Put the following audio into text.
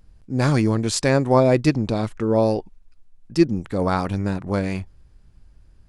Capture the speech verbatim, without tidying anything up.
Now you understand why I didn't, after all, didn't go out in that way.